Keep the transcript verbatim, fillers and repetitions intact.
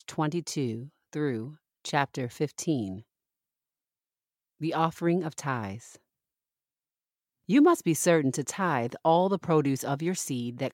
twenty-two through chapter fifteen. The offering of tithes. You must be certain to tithe all the produce of your seed that